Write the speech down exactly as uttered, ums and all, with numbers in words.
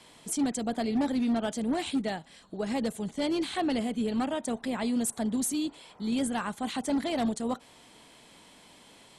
سمة بطل المغرب مرة واحدة. وهدف ثاني حمل هذه المرة توقيع يونس قندوسي ليزرع فرحة غير متوقعة.